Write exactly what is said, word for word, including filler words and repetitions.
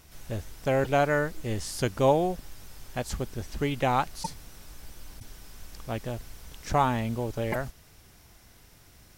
The third letter is Segol. That's with the three dots, like a triangle there.